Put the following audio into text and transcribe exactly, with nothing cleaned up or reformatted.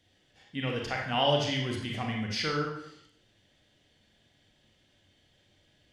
You know, the technology was becoming mature.